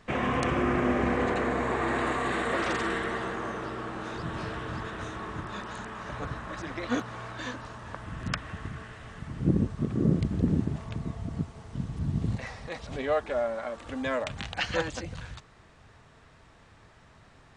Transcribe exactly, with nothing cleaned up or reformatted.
Es mejor que a, a primera. Sí.